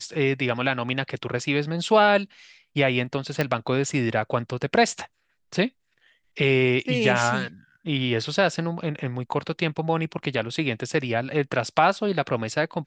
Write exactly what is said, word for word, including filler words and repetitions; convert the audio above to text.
eh, digamos, la nómina que tú recibes mensual y ahí entonces el banco decidirá cuánto te presta, ¿sí? Eh, y Sí, ya, sí. y eso se hace en, un- en- en muy corto tiempo, Moni, porque ya lo siguiente sería el, el traspaso y la promesa de